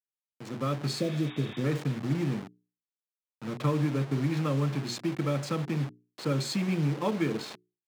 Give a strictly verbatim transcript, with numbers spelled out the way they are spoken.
is about the subject of breath and breathing. And I told you that the reason I wanted to speak about something so seemingly obvious